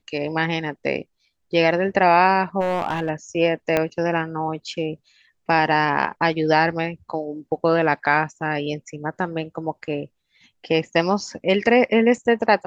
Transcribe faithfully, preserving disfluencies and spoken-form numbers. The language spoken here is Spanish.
que imagínate, llegar del trabajo a las siete ocho de la noche para ayudarme con un poco de la casa y encima también como que, que estemos, él, tre- él esté tratando